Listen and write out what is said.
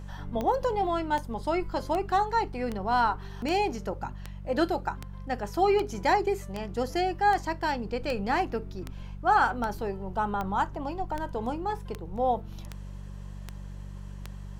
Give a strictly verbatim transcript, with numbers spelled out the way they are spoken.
もう本当に思います。もうそういうかそういう考えっていうのは明治とか江戸とかなんかそういう時代ですね。女性が社会に出ていない時は、まあ、そういう我慢もあってもいいのかなと思いますけども、